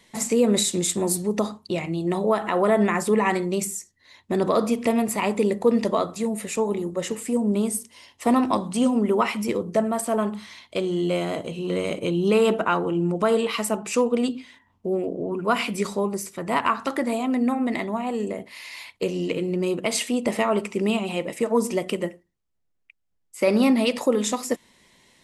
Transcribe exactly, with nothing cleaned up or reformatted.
نفسية مش مش مظبوطة، يعني ان هو اولا معزول عن الناس. ما انا بقضي الثمان ساعات اللي كنت بقضيهم في شغلي وبشوف فيهم ناس، فانا مقضيهم لوحدي قدام مثلا ال- ال- اللاب او الموبايل حسب شغلي، و- ولوحدي خالص. فده اعتقد هيعمل نوع من انواع ال... ال... ان ما يبقاش فيه تفاعل اجتماعي، هيبقى فيه عزلة كده. ثانيا هيدخل الشخص